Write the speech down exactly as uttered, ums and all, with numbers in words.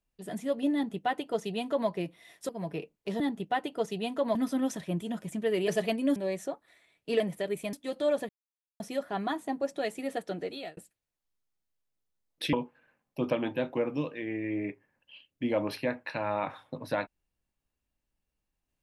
Pues han sido bien antipáticos y bien como que, son como que, son antipáticos y bien como, no son los argentinos que siempre dirían, los argentinos no eso, y lo han de estar diciendo, yo todos los argentinos conocidos jamás se han puesto a decir esas tonterías. Sí, totalmente de acuerdo. Eh, digamos que acá, o sea,